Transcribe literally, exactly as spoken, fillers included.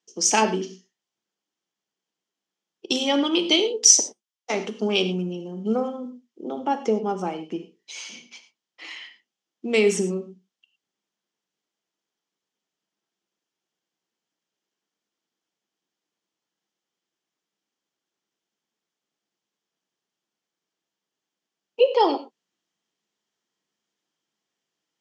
sabe? E eu não me dei muito certo com ele, menina. Não, não bateu uma vibe. Mesmo. Então